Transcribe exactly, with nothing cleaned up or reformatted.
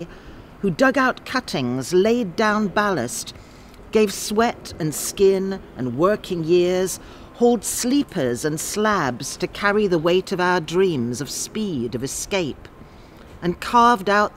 who dug out cuttings, laid down ballast, gave sweat and skin and working years, hauled sleepers and slabs to carry the weight of our dreams of speed, of escape, and carved out